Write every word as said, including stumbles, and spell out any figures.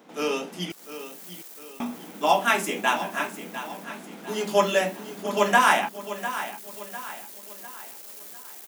เออทีเออทีเออร้องไห้เสียงดังร้องไห้เสียงดังร้องไห้เสียงดังกูยังทนเลยกูทนได้อ่ะกูทนได้อ่ะกูทนได้อ่ะ